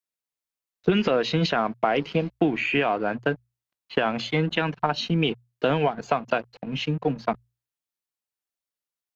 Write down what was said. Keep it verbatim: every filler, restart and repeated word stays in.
尊者心想，白天不需要燃灯，想先将它熄灭，等晚上再重新供上。